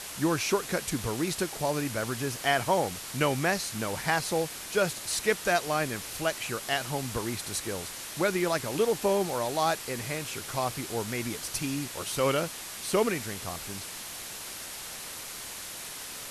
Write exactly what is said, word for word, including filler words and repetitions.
Your shortcut to barista-quality beverages at home. No mess, no hassle. Just skip that line and flex your at-home barista skills. Whether you like a little foam or a lot, enhance your coffee, or maybe it's tea or soda. So many drink options.